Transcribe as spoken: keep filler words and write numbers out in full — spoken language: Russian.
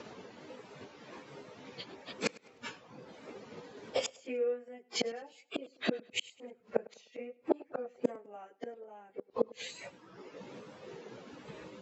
Все затяжки спичечных подшипников на Lada Largus.